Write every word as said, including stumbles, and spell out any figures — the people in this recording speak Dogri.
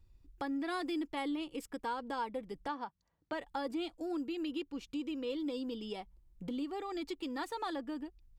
पंदरां दिन पैह्‌लें इस कताब दा आर्डर दित्ता हा, पर अजें हून बी मिगी पुश्टी दी मेल नेईं मिली ऐ। डलीवर होने च किन्ना समां लग्गग?